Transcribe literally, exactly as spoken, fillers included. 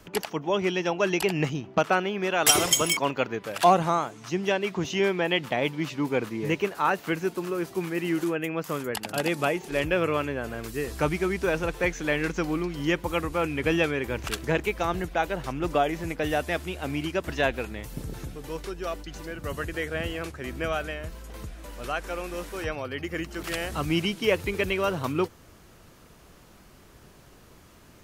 कि फुटबॉल खेलने जाऊंगा, लेकिन नहीं, पता नहीं मेरा अलार्म बंद कौन कर देता है। और हाँ, जिम जाने की खुशी में मैंने डाइट भी शुरू कर दी है, लेकिन आज फिर से तुम लोग इसको मेरी यूट्यूब अर्निंग में समझ बैठना। अरे भाई, सिलेंडर भरवाने जाना है मुझे। कभी कभी तो ऐसा लगता है कि सिलेंडर से बोलूं ये पकड़ रुपए और निकल जाए मेरे घर से। घर के काम निपटाकर हम लोग गाड़ी से निकल जाते हैं अपनी अमीरी का प्रचार करने। तो दोस्तों, जो आप पीछे मेरी प्रॉपर्टी देख रहे हैं, ये हम खरीदने वाले हैं। मजाक कर रहा हूँ दोस्तों, ये हम ऑलरेडी खरीद चुके हैं। अमीरी की एक्टिंग करने के बाद हम लोग